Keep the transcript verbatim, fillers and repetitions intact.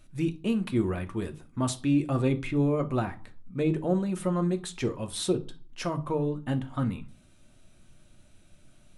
The ink you write with must be of a pure black, made only from a mixture of soot, charcoal, and honey.